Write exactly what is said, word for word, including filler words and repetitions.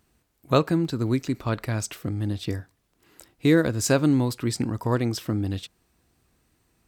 Welcome to the weekly podcast from Minute Year. Here are the seven most recent recordings from Minute Year.